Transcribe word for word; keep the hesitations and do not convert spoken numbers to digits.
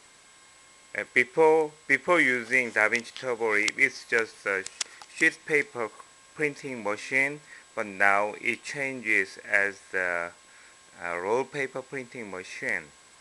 Uh, before before using DaVinci Turbo, it's just a sheet paper printing machine, but now it changes as the uh, roll paper printing machine.